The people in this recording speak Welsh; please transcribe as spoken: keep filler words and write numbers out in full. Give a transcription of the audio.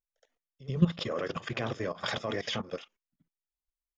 I ymlacio roedd yn hoffi garddio a cherddoriaeth siambr.